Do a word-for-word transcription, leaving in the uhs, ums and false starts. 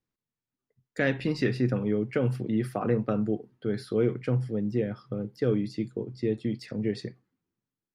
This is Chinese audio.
该拼写系统由政府依法令颁布，对所有政府文件和教育机构皆具强制性。